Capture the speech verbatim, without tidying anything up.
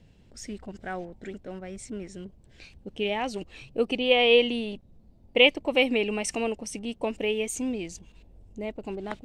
consegui comprar outro, então vai esse mesmo. Eu queria azul. Eu queria ele preto com vermelho, mas como eu não consegui, comprei esse mesmo, né? Pra combinar com